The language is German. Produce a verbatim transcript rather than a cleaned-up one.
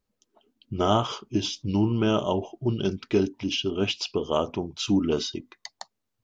Nach ist nunmehr auch unentgeltliche Rechtsberatung zulässig.